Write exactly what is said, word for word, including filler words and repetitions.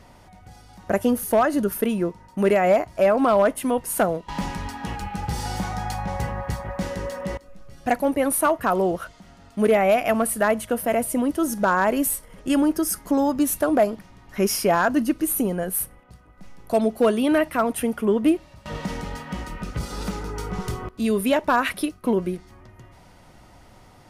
Para quem foge do frio, Muriaé é uma ótima opção. Para compensar o calor, Muriaé é uma cidade que oferece muitos bares e muitos clubes também, recheado de piscinas, como Colina Country Club e o Via Park Club.